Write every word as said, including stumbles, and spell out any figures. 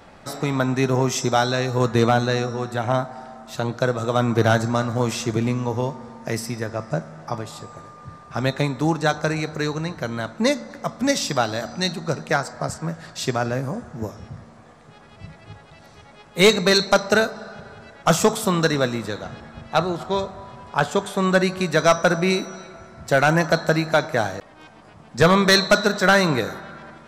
कोई मंदिर हो, शिवालय हो, देवालय हो, जहाँ शंकर भगवान विराजमान हो, शिवलिंग हो, ऐसी जगह पर अवश्य करें। हमें कहीं दूर जाकर ये प्रयोग नहीं करना है। अपने अपने शिवालय, अपने जो घर के आसपास में शिवालय हो वो। एक बेलपत्र अशोक सुंदरी वाली जगह। अब उसको अशोक सुंदरी की जगह पर भी चढ़ाने का तरीका क्या है? जब हम बेलपत्र चढ़ाएंगे